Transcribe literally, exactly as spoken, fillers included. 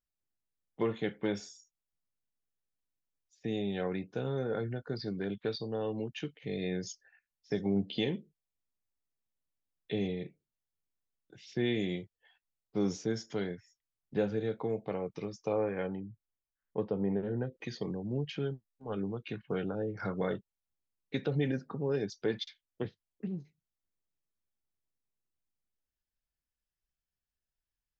Porque pues sí, ahorita hay una canción de él que ha sonado mucho que es Según quién. Eh, sí, entonces pues ya sería como para otro estado de ánimo. O también hay una que sonó mucho de Maluma que fue la de Hawái, que también es como de despecho.